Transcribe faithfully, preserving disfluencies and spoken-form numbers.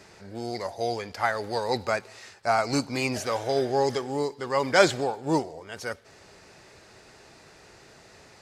rule the whole entire world, but uh, Luke means the whole world that, rule, that Rome does rule, and that's a